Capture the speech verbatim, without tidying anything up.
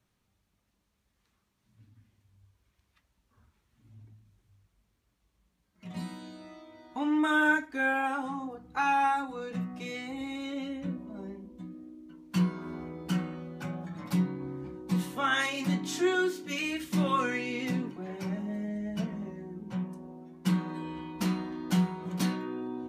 Oh my girl, what I would have given to find the truth before you went.